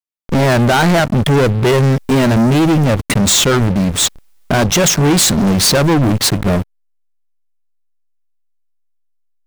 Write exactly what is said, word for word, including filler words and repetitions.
And I happen to have been in a meeting of conservatives uh, just recently, several weeks ago.